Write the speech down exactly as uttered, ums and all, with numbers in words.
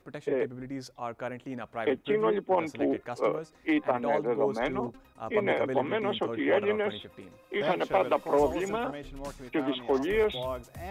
protection capabilities are currently in a private preview for selected customers, and it all goes to uh, public availability in third quarter of twenty fifteen. Είχαν πάντα πρόβλημα και δυσκολίες